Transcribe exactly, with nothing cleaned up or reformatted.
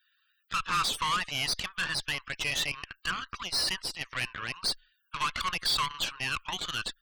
For the past five years, Kimber has been producing darkly sensitive renderings of iconic songs from the alternate